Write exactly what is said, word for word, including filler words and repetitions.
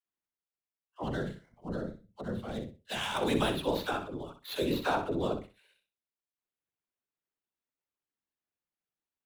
I wonder, I wonder, I wonder if I, ah, we might as well stop and look. So you stop and look.